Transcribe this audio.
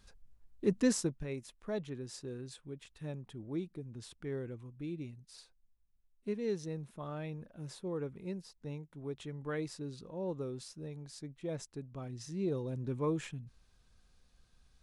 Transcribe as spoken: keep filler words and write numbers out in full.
It dissipates prejudices which tend to weaken the spirit of obedience. It is, in fine, a sort of instinct which embraces all those things suggested by zeal and devotion.